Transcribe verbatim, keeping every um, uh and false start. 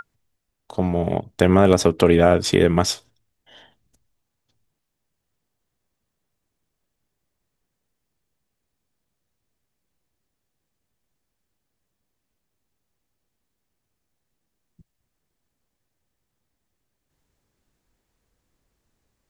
como tema de las autoridades y demás.